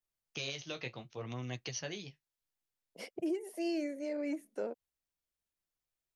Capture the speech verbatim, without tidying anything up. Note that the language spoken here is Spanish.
¿Qué es lo que conforma una quesadilla? Y sí, sí he visto.